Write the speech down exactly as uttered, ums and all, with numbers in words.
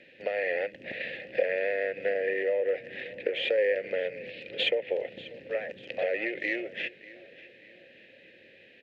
man, and uh, you ought to, to say him and so forth. Right. Uh, you you.